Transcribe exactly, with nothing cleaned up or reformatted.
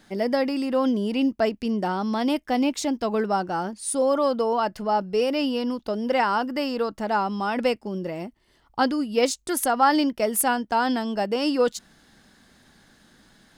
ನೆಲದಡಿಲಿರೋ ನೀರಿನ್ ಪೈಪಿಂದ ಮನೆಗ್ ಕನೆಕ್ಷನ್ ತಗೊಳ್ವಾಗ ಸೋರೋದೋ ಅಥ್ವಾ ಬೇರೆ ಏನೂ ತೊಂದ್ರೆ ಆಗ್ದೇ ಇರೋ ಥರ ಮಾಡ್ಬೇಕೂಂದ್ರೆ ಅದು ಎಷ್ಟ್ ಸವಾಲಿನ್ ಕೆಲ್ಸಾಂತ ನಂಗದೇ ಯೋಚನೆ